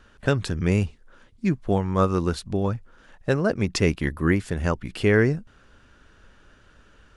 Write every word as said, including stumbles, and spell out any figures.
Come to me, you poor motherless boy, and let me take your grief and help you carry it.